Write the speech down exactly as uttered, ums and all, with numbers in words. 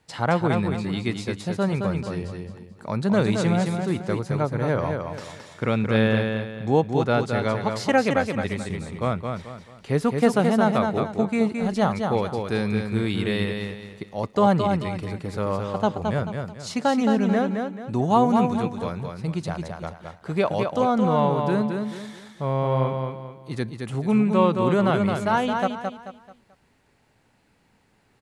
잘하고, 잘하고 있는지 이게 진짜 최선인 건지, 건지 언제나 의심할 수도, 수도 있다고 생각을 해요. 해요. 그런데, 그런데 무엇보다, 무엇보다 제가, 제가 확실하게, 확실하게 말씀드릴 수 있는 건 계속해서 해나가고, 해나가고 포기하지 않고 어쨌든 그 일에 어떠한 일이든 계속해서 하다 보면 시간이 흐르면 노하우는 무조건 생기지 않을까. 그게 어떠한 노하우든 어, 이제 조금 더 노련함이 쌓이다